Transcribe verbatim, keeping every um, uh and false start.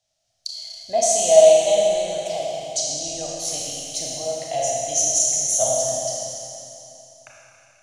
Messier then relocated to New York City to work as a business consultant.